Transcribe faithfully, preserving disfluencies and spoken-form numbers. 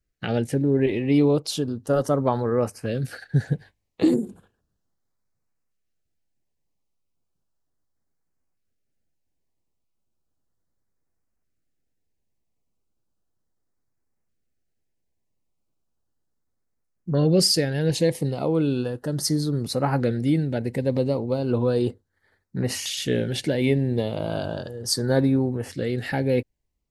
عملت له ري, ري واتش التلات اربع مرات، فاهم؟ ما هو بص، يعني انا شايف ان اول كام سيزون بصراحة جامدين، بعد كده بدأوا بقى اللي هو ايه، مش مش لاقيين آه، سيناريو، مش لاقيين حاجة